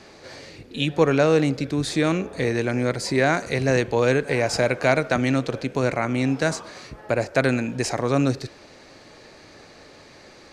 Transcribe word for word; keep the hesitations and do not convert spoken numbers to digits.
Y por el lado de la institución, eh, de la universidad, es la de poder eh, acercar también otro tipo de herramientas para estar en, desarrollando este